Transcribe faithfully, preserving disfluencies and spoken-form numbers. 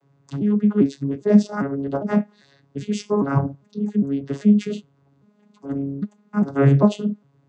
You'll be greeted with this island dot net. If you scroll down, you can read the features. And at the very bottom,